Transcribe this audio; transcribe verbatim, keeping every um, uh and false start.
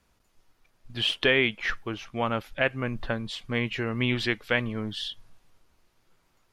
The stage was one of Edmonton's major music venues.